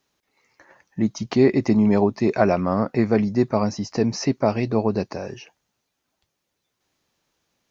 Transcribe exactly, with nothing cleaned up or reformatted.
Les tickets étaient numérotés à la main et validés par un système séparé d'horodatage.